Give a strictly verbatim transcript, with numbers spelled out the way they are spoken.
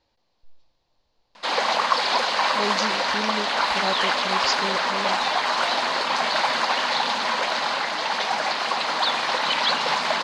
Найди фильмы «Пираты Карибского моря».